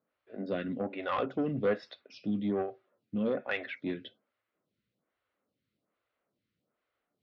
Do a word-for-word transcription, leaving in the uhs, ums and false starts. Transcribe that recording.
in seinem Originalton West Studio neu eingespielt.